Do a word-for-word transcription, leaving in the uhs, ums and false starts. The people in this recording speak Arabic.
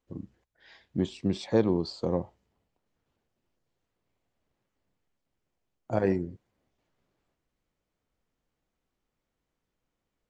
مش مش حلو الصراحة. ايوه.